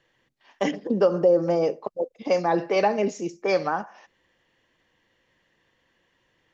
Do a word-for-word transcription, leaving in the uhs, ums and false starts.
donde me como que me alteran el sistema.